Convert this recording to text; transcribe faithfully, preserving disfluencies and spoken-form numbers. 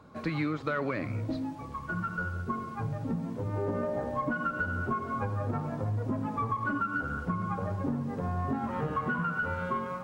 to use their wings.